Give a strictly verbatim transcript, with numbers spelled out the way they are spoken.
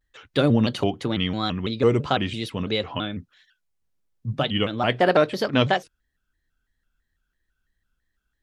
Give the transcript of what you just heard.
don't want to talk to anyone. When you go to parties, you just want to be at home. But you don't like that about yourself? No, that's